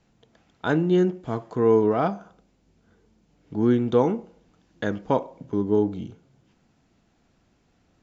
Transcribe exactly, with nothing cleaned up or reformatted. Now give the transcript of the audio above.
Onion Pakora Gyudon and Pork Bulgogi